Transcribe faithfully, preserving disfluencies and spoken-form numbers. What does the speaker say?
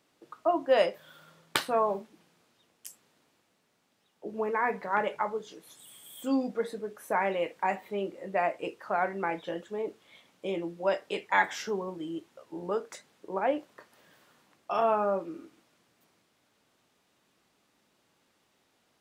Oh, good. So, when I got it, I was just super, super excited. I think that it clouded my judgment in what it actually looked like. Um,